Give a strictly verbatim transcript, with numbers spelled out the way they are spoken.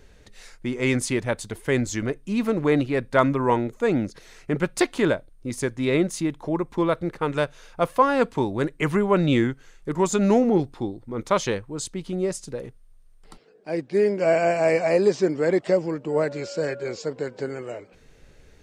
The A N C had had to defend Zuma even when he had done the wrong things. In particular, he said the A N C had called a pool at Nkandla a fire pool when everyone knew it was a normal pool. Montashe was speaking yesterday. I think I, I, I listened very carefully to what he said, the Secretary General.